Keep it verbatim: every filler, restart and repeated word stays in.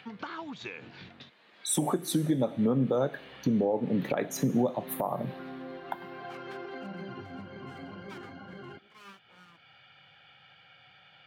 Bowser. Suche Züge nach Nürnberg, die morgen um dreizehn Uhr abfahren.